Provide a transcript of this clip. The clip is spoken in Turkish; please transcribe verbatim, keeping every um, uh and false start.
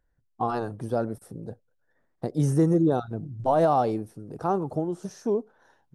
Aynen, güzel bir filmdi. Yani izlenir yani. Bayağı iyi bir filmdi. Kanka konusu şu.